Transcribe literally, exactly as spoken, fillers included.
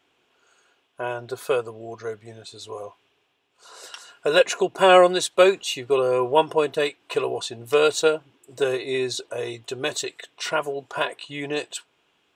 and a further wardrobe unit as well. Electrical power on this boat, you've got a one point eight kilowatt inverter. There is a Dometic travel pack unit